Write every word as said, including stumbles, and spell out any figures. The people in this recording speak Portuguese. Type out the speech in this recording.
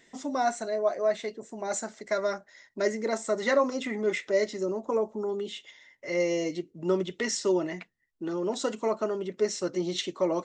Fumaça, né, eu eu achei que o Fumaça ficava mais engraçado. Geralmente os meus pets eu não coloco nomes, eh, de nome de pessoa, né. Não não sou de colocar nome de pessoa, tem gente que coloca